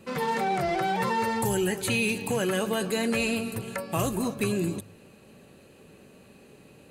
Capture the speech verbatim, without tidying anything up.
కొలచి కొలవగనే అగుపించు